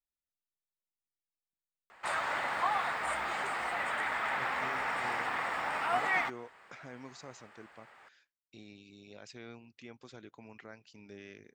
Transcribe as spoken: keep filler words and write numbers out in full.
Ok, eh, mira que yo, a mí me gusta bastante el pop y hace un tiempo salió como un ranking de